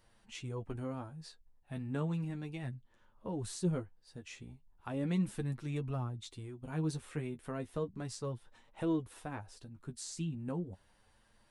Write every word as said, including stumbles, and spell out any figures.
She opened her eyes, and knowing him again, "Oh, sir," said she, "I am infinitely obliged to you, but I was afraid, for I felt myself held fast and could see no one."